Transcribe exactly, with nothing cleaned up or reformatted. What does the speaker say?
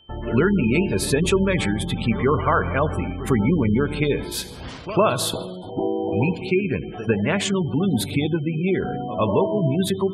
Learn the eight essential measures to keep your heart healthy for you and your kids. Plus, meet Caden, the National Blues Kid of the Year, a local musical